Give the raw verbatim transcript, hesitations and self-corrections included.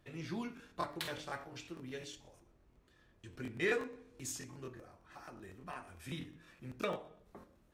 em julho para começar a construir a escola. De primeiro e segundo grau. Aleluia, maravilha. Então,